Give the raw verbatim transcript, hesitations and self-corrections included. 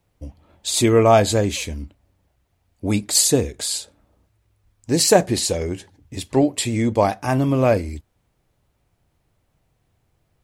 Serialization, Week six. This episode is brought to you by Animal Aid.